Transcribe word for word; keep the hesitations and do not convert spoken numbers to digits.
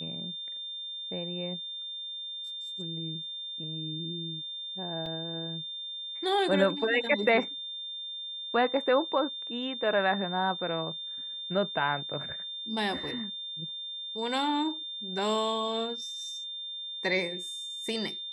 Bien. Series, publicidad. No, yo creo que Bueno, no puede falta que mucho. esté, puede que esté un poquito relacionada, pero no tanto. Vaya pues. Uno, dos, tres. Cine.